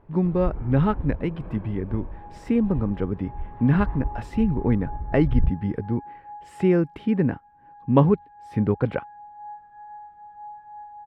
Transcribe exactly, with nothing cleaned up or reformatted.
ꯒꯨꯝꯕ ꯅꯍꯥꯛꯅ ꯑꯩꯒꯤ ꯇꯤꯚꯤ ꯑꯗꯨ ꯁꯦꯝꯕ ꯉꯝꯗ꯭ꯔꯕꯗꯤ ꯅꯍꯥꯛꯅ ꯑꯁꯦꯡꯕ ꯑꯣꯏꯅ ꯑꯩꯒꯤ ꯇꯤꯚꯤ ꯑꯗꯨ ꯁꯦꯜ ꯊꯤꯗꯅ ꯃꯍꯨꯠ ꯁꯤꯟꯗꯣꯛꯀꯗ꯭ꯔꯥ?